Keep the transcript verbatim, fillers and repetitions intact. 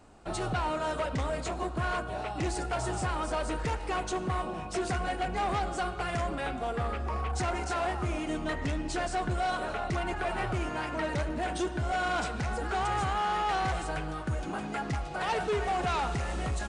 Chưa bao lời gọi mời trong khúc hát, như sự ta xuyên sao dạo dự khát khao trong mong, dịu dàng lại gần nhau hơn giang tay ôm em vào lòng. Trao đi trao hết đi đừng ngập ngừng che sau nữa, quên đi quên hết đi lại ngồi gần thêm chút nữa. Ai tìm màu đỏ